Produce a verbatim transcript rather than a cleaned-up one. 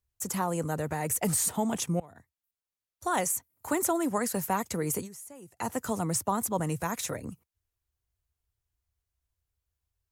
Italian leather bags, and so much more. Plus, Quince only works with factories that use safe, ethical, and responsible manufacturing.